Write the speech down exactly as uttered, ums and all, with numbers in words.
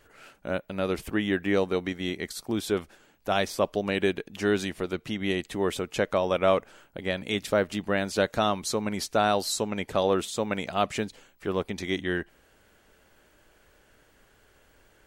uh, another three-year deal. They'll be the exclusive dye-sublimated jersey for the P B A Tour, so check all that out. Again, H five G brands dot com. So many styles, so many colors, so many options. If you're looking to get your